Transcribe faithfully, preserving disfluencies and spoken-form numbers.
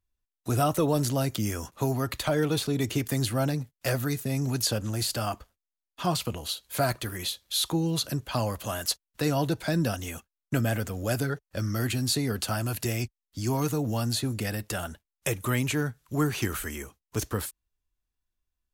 Without the ones like you, who work tirelessly to keep things running, everything would suddenly stop. Hospitals, factories, schools, and power plants, they all depend on you. No matter the weather, emergency, or time of day, you're the ones who get it done. At Grainger, we're here for you with prof-